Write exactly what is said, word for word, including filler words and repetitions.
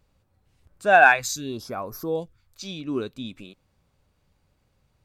再来是小说记录的地平。